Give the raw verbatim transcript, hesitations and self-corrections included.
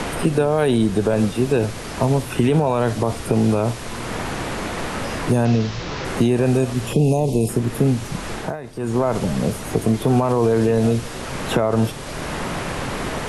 daha iyiydi bence de. Ama film olarak baktığımda yani diğerinde bütün neredeyse bütün herkes vardı. Yani. Bütün Marvel evlerini çağırmış.